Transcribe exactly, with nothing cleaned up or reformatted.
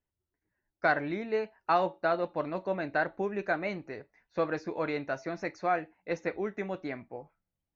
Carlile ha optado por no comentar públicamente sobre su orientación sexual este último tiempo.